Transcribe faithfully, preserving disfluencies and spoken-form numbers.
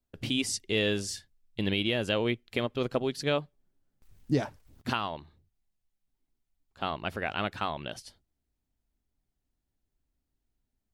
The piece is in the media. Is that what we came up with a couple weeks ago? Yeah. Column. Column. I forgot. I'm a columnist.